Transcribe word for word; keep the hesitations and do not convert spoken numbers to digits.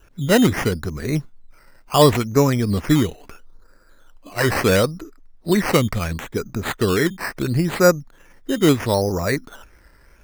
Then he said to me, "How's it going in the field?" I said, "We sometimes get discouraged," and he said, "It is all right."